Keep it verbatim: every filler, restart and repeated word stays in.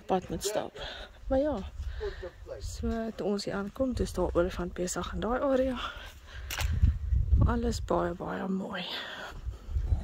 pad moet stap. Maar ja, so toe ons hier aankom, toe is daar olifant besig in daai area. Alles baie baie mooi.